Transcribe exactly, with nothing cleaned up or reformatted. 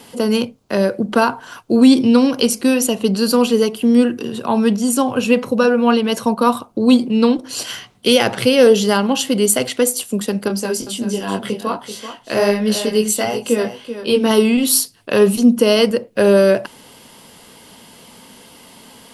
cette année euh, ou pas? Oui, non. Est-ce que ça fait deux ans, je les accumule euh, en me disant je vais probablement les mettre encore? Oui, non. Et après, euh, généralement, je fais des sacs. Je sais pas si tu fonctionnes comme ça aussi, tu me diras après toi. Euh, mais je fais des sacs euh, Emmaüs, euh, Vinted, euh,